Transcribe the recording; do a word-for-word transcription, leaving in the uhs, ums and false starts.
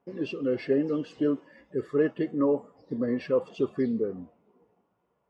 ist ein Erscheinungsbild der Friedrich noch, Gemeinschaft zu finden.